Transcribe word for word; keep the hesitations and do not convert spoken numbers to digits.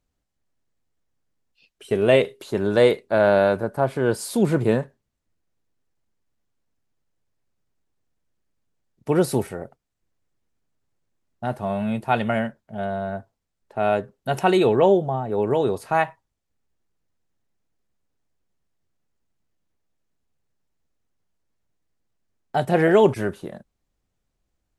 品类品类，呃，它它是速食品，不是速食，那等于它里面儿呃，它那它里有肉吗？有肉有菜，啊，它是肉制品，